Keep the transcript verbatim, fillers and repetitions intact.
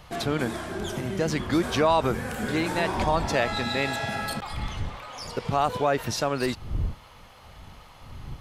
Toonen, and he does a good job of getting that contact and then the pathway for some of these